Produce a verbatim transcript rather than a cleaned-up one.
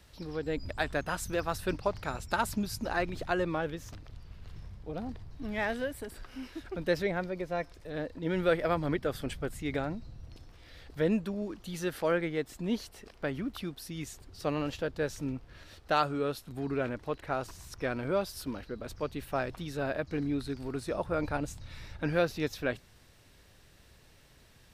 wo wir denken, Alter, das wäre was für ein Podcast. Das müssten eigentlich alle mal wissen. Oder? Ja, so ist es. Und deswegen haben wir gesagt, äh, nehmen wir euch einfach mal mit auf so einen Spaziergang. Wenn du diese Folge jetzt nicht bei YouTube siehst, sondern stattdessen da hörst, wo du deine Podcasts gerne hörst, zum Beispiel bei Spotify, Deezer, Apple Music, wo du sie auch hören kannst, dann hörst du jetzt vielleicht